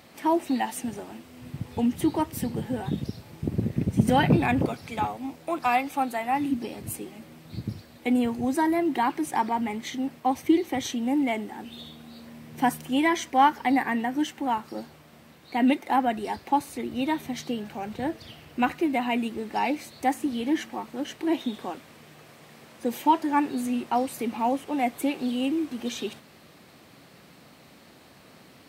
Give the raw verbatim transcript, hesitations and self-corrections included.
taufen lassen sollen, um zu Gott zu gehören. Sie sollten an Gott glauben und allen von seiner Liebe erzählen. In Jerusalem gab es aber Menschen aus vielen verschiedenen Ländern. Fast jeder sprach eine andere Sprache. Damit aber die Apostel jeder verstehen konnte, machte der Heilige Geist, dass sie jede Sprache sprechen konnten. Sofort rannten sie aus dem Haus und erzählten jedem die Geschichte.